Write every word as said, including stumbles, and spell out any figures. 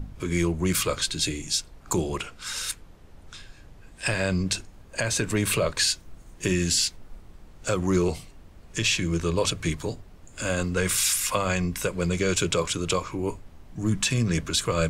vagal reflux disease, GORD. And acid reflux is a real issue with a lot of people, and they find that when they go to a doctor, the doctor will routinely prescribe